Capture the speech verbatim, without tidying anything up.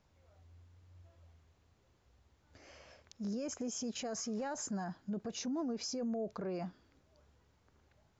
Если сейчас ясно, но почему мы все мокрые?